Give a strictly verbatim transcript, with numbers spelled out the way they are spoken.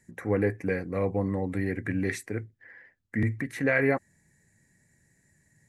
Tuvaletle lavabonun olduğu yeri birleştirip büyük bir kiler